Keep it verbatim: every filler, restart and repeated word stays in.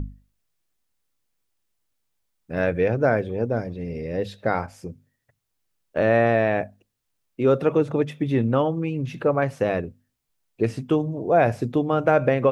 É verdade, verdade. É escasso. É... E outra coisa que eu vou te pedir, não me indica mais sério. Porque se tu, ué, se tu mandar bem, igual